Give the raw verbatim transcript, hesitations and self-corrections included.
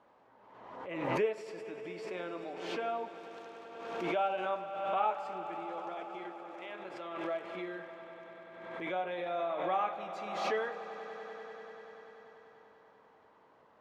And this is the Beast Animal Show. We got an unboxing video right here from Amazon right here. We got a uh, Rocky t-shirt.